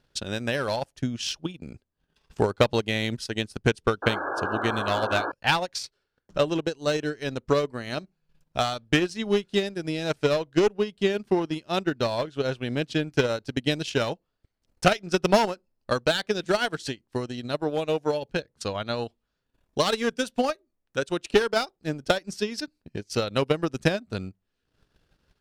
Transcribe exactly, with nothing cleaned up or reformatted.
and then they're off to Sweden for a couple of games against the Pittsburgh Penguins. So we'll get into all of that with Alex a little bit later in the program. Uh, busy weekend in the N F L. Good weekend for the underdogs, as we mentioned uh, to begin the show. Titans at the moment are back in the driver's seat for the number one overall pick. So I know a lot of you at this point, that's what you care about in the Titans season. It's uh, November the tenth, and